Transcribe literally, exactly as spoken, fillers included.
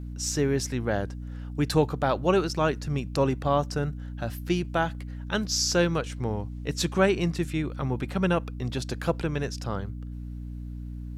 Seriously Red. We talk about what it was like to meet Dolly Parton, her feedback, and so much more. It's a great interview and will be coming up in just a couple of minutes' time.